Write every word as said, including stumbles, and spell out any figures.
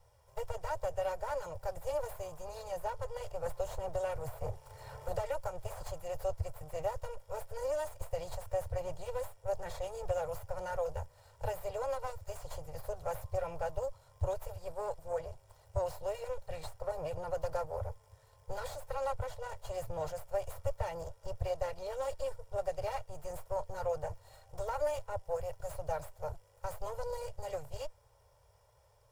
Эта дата дорога нам, как день воссоединения Западной и Восточной Белоруссии. В далеком тысяча девятьсот тридцать девятом восстановилась историческая справедливость в отношении белорусского народа, разделенного в тысяча девятьсот двадцать первом году против его воли по условиям Рижского мирного договора. Наша страна прошла через множество испытаний и преодолела их благодаря единству народа, главной опоре государства, основанной на любви